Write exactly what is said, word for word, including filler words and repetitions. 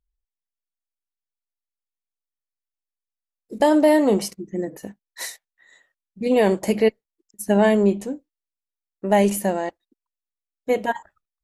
Ben beğenmemiştim Tenet'i. Bilmiyorum tekrar sever miydim? Belki sever. Ve ben